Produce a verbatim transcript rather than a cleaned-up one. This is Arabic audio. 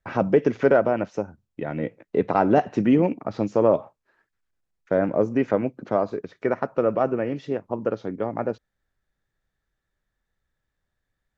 حبيت الفرقه بقى نفسها، يعني اتعلقت بيهم عشان صلاح. فاهم قصدي؟ فممكن فعشان كده حتى لو بعد ما يمشي هفضل اشجعهم عادي.